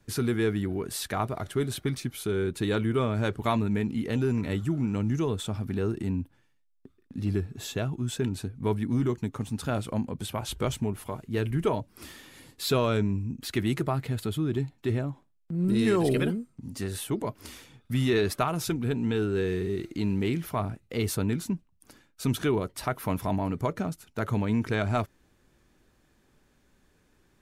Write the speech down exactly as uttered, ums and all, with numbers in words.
Så leverer vi jo skarpe aktuelle spiltips øh, til jer lyttere her i programmet, men i anledning af julen og nytåret, så har vi lavet en lille særudsendelse, hvor vi udelukkende koncentrerer os om at besvare spørgsmål fra jer lyttere. Så øhm, skal vi ikke bare kaste os ud i det, det her? Det, jo. Skal vi det? Det er super. Vi øh, starter simpelthen med øh, en mail fra Aser Nielsen, som skriver, tak for en fremragende podcast. Der kommer ingen klager her.